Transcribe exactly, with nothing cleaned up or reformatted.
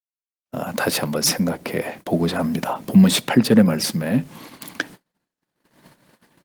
다시 한번 생각해 보고자 합니다. 본문 십팔 절의 말씀에